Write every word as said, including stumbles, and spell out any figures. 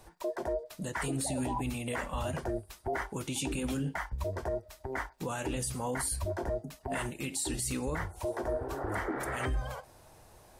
The things you will be needed are O T G cable, wireless mouse and its receiver, and